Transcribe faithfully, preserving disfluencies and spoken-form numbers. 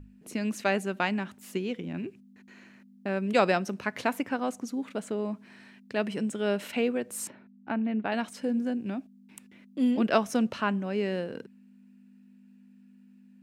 beziehungsweise Weihnachtsserien. Ähm, ja, wir haben so ein paar Klassiker rausgesucht, was so, glaube ich, unsere Favorites an den Weihnachtsfilmen sind, ne? Mhm. Und auch so ein paar neue